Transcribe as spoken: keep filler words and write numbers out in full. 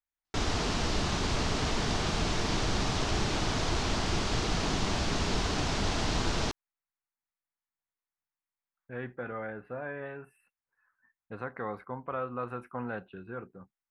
Ey, pero esa es, esa que vos compras, la haces con leche, ¿cierto?